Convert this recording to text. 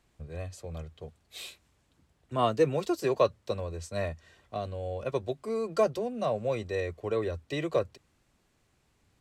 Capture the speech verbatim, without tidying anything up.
のでね、そうなるとまあでもう一つ良かったのはですね、あのやっぱ僕がどんな思いでこれをやっているかって